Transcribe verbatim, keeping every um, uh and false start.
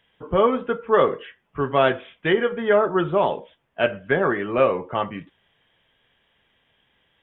The proposed approach provides state-of-the-art results at very low computation.